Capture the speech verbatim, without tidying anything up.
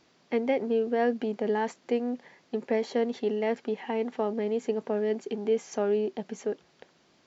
and that may well be the lasting impression he left behind for many Singaporeans in this sorry episode